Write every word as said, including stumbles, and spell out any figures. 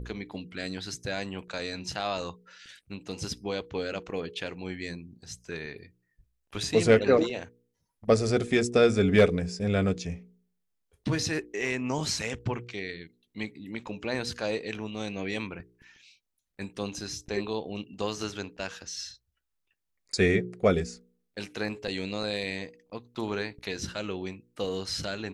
que mi cumpleaños este año cae en sábado, entonces voy a poder aprovechar muy bien este, pues O sí, sea que el día. vas a hacer fiesta desde el viernes en la noche. Pues eh, eh, no sé, porque mi, mi cumpleaños cae el uno de noviembre, entonces tengo un, dos desventajas. Sí, ¿cuál es? El treinta y uno de octubre, que es Halloween, todos salen.